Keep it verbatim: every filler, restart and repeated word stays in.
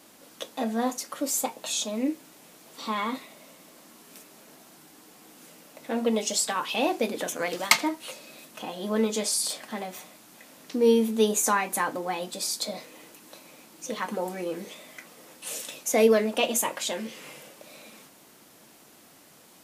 a vertical section of hair. I'm going to just start here, but it doesn't really matter. Okay, you want to just kind of move the sides out the way just to so you have more room. So you want to get your section.